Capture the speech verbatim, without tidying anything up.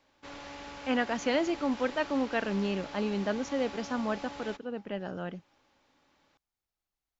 En ocasiones se comporta como carroñero, alimentándose de presas muertas por otros depredadores.